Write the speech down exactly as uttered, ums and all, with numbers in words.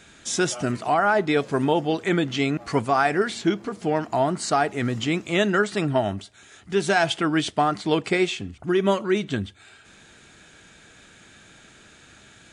Systems are ideal for mobile imaging providers who perform on-site imaging in nursing homes, disaster response locations, remote regions,